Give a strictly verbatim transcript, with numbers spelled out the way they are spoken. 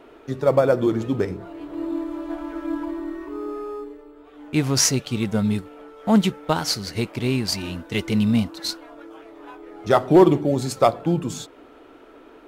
de trabalhadores do bem. E você, querido amigo, onde passa os recreios e entretenimentos? De acordo com os estatutos